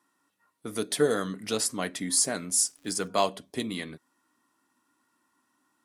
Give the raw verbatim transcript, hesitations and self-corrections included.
The term "just my two cents" is about opinion.